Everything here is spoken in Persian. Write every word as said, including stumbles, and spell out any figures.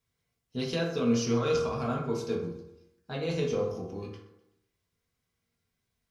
یکی از دانشجوهای خواهرم گفته بود اگه حجاب خوب بود